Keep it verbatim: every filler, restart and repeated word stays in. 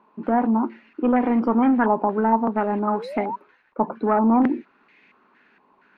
interna i l'arranjament de la teulada de la nau set, que actualment